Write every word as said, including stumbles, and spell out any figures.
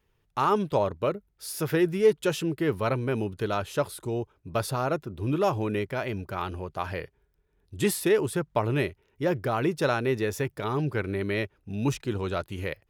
عام طور پر، سفیدئ چشم کے ورم میں مبتلا شخص کو بصارت دھندلا ہونے کا امکان ہوتا ہے، جس سے اسے پڑھنے یا گاڑی چلانے جیسے کام کرنے میں مشکل ہو جاتی ہے۔